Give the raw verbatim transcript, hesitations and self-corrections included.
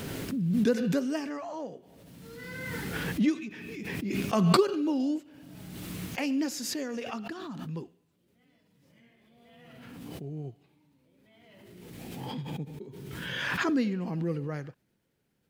the, the letter O. You, you, a good move ain't necessarily a God move. Oh. How many of you know I'm really right?